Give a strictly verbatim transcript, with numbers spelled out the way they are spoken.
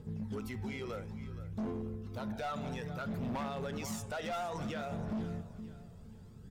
хоть и было тогда мне так мало, не стоял я